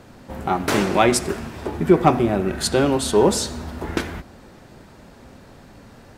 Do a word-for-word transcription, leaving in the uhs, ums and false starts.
um, being wasted. If you're pumping out an external source,